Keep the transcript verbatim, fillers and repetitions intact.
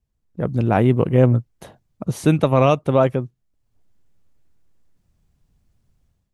يا ابن اللعيبة جامد. بس انت فرهدت بقى كده.